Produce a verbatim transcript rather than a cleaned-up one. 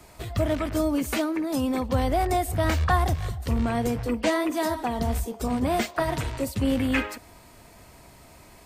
Corre por tu visión y no pueden escapar. Fuma de tu ganja para así conectar tu espíritu.